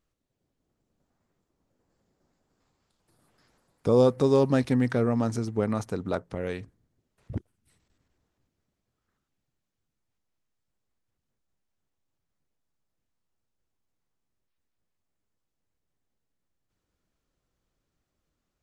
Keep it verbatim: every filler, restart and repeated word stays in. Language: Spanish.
Todo, todo My Chemical Romance es bueno hasta el Black Parade.